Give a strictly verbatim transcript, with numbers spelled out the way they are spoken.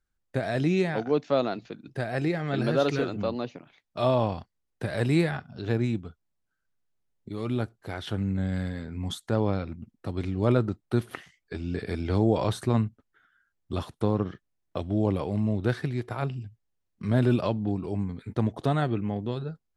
تقاليع. موجود فعلا في ال- تقاليع في ملهاش المدارس لازمة. الانترناشونال. اه، تقاليع غريبة. يقول لك عشان آه، المستوى. طب الولد الطفل اللي, اللي هو اصلا لا اختار ابوه ولا امه وداخل يتعلم، مال الاب والام؟ انت مقتنع بالموضوع ده؟